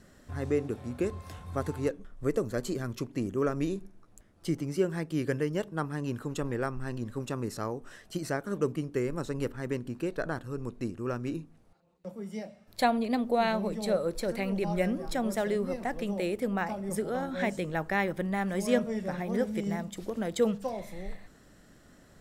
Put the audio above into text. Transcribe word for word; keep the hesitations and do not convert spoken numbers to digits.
Hai bên được ký kết và thực hiện với tổng giá trị hàng chục tỷ đô la Mỹ. Chỉ tính riêng hai kỳ gần đây nhất năm hai nghìn không trăm mười lăm hai nghìn không trăm mười sáu, trị giá các hợp đồng kinh tế mà doanh nghiệp hai bên ký kết đã đạt hơn một tỷ đô la Mỹ. Trong những năm qua, hội chợ trở thành điểm nhấn trong giao lưu hợp tác kinh tế thương mại giữa hai tỉnh Lào Cai và Vân Nam nói riêng và hai nước Việt Nam Trung Quốc nói chung.